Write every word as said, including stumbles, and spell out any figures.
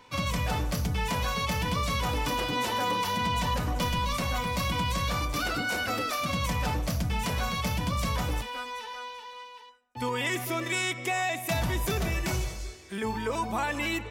तू ही सुंदरी कैसे भी सुंदरी लुबलु भानी